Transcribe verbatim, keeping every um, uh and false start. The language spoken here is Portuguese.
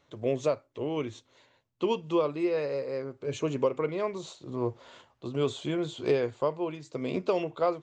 bons atores, tudo ali é, é- é show de bola. Pra mim é um dos, do- dos meus filmes é, favoritos também. Então, no caso.